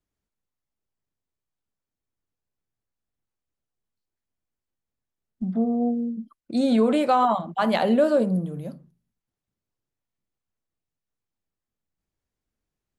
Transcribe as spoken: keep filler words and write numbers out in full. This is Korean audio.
뭐, 이 요리가 많이 알려져 있는 요리야?